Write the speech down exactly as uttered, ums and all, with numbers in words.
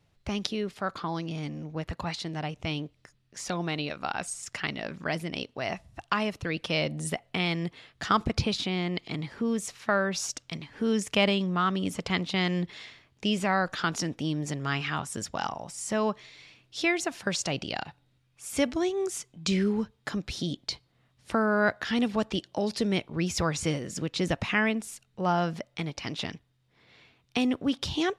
Thank you for calling in with a question that I think so many of us kind of resonate with. I have three kids, and competition and who's first and who's getting mommy's attention, these are constant themes in my house as well. So here's a first idea. Siblings do compete for kind of what the ultimate resource is, which is a parent's love and attention. And we can't